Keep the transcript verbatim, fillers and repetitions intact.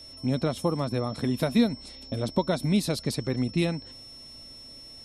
ni otras formas de evangelización. En las pocas misas que se permitían,